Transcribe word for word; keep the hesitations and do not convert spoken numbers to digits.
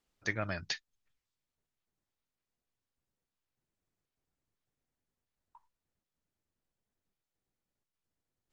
prácticamente.